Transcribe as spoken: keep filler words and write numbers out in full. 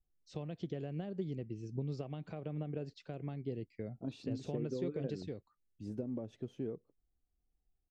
Sonraki gelenler de yine biziz. Bunu zaman kavramından birazcık çıkarman gerekiyor. Ha, Yani şimdi şey de sonrası yok, oluyor yani. öncesi yok. Bizden başkası yok.